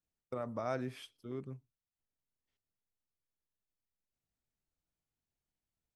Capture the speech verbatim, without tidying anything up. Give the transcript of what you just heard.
Trabalho, estudo.